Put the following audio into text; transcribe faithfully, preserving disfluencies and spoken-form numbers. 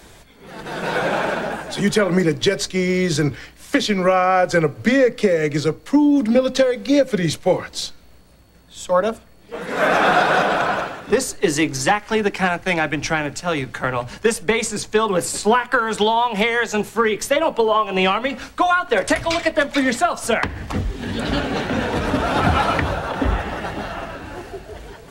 So you telling me that jet skis and fishing rods and a beer keg is approved military gear for these parts? Sort of. This is exactly the kind of thing I've been trying to tell you, Colonel. This base is filled with slackers, long hairs, and freaks. They don't belong in the Army. Go out there. Take a look at them for yourself, sir.